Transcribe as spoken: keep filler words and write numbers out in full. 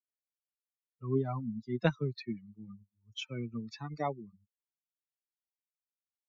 老友唔記得去屯門湖翠路參加活動